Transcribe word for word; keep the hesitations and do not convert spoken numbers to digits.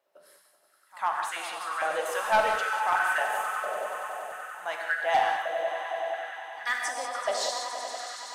conversations around it. So how did you process, like, her death? That's a good question.